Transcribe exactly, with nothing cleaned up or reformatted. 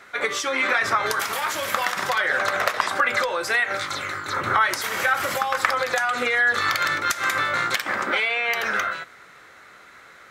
I can show you guys how it works. Watch those balls fire. It's pretty cool, isn't it? All right, so we've got the balls coming down here.